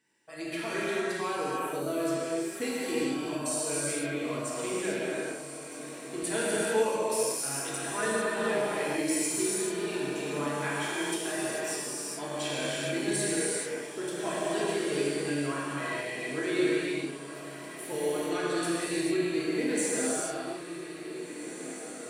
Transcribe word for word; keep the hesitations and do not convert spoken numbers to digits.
An encouraging title for those thinking of serving God's kingdom. In terms of books, uh, it's kind of like a Stephen King to write actual tales of church ministry, which quite literally a nightmare read for not just any would-be minister,